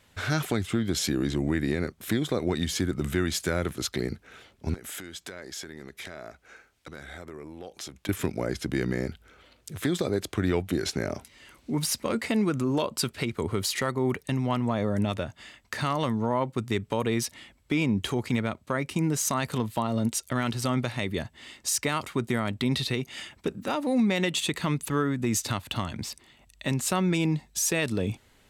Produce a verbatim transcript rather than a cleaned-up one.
Halfway through the series already, and it feels like what you said at the very start of this, Glenn, on that first day sitting in the car, about how there are lots of different ways to be a man. It feels like that's pretty obvious now. We've spoken with lots of people who have struggled in one way or another. Carl and Rob with their bodies, Ben talking about breaking the cycle of violence around his own behaviour, Scout with their identity, but they've all managed to come through these tough times. And some men, sadly,